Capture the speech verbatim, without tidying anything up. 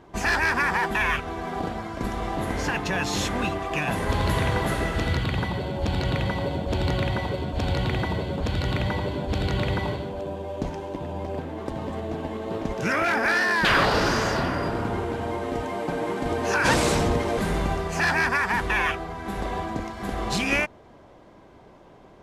Such a sweet girl.